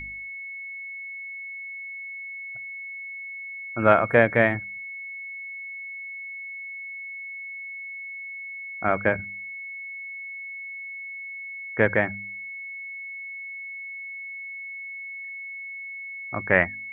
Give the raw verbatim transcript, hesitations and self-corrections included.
Rồi, ok ok. À, ok ok ok ok.